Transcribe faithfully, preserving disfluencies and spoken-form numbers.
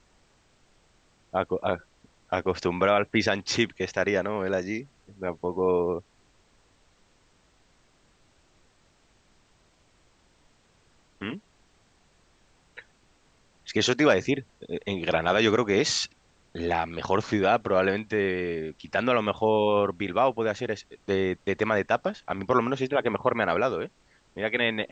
Aco- a- acostumbrado al fish and chip que estaría, ¿no? Él allí. Tampoco. ¿Mm? Es que eso te iba a decir. eh, En Granada yo creo que es la mejor ciudad, probablemente, quitando a lo mejor Bilbao, puede ser es- de, de tema de tapas. A mí por lo menos es de la que mejor me han hablado, ¿eh? Mira que en,